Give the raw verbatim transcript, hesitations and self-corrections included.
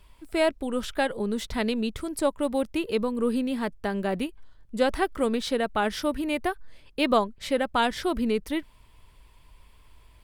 Filmfare পুরস্কার অনুষ্ঠানে মিঠুন চক্রবর্তী এবং রোহিনী হাত্তাঙ্গাদি যথাক্রমে সেরা পার্শ্ব অভিনেতা এবং সেরা পার্শ্ব অভিনেত্রীর